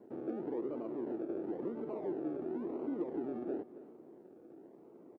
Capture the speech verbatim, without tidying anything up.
Un programa producido para